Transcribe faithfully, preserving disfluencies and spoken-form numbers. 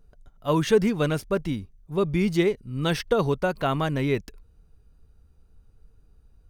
औषधी वनस्पती व बीजे नष्ट होता कामा नयेत.